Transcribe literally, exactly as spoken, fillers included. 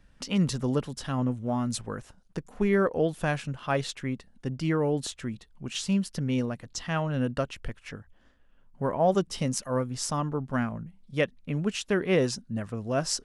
Into the little town of Wandsworth, the queer, old-fashioned high street, the dear old street, which seems to me like a town in a Dutch picture, where all the tints are of a somber brown, yet in which there is, nevertheless,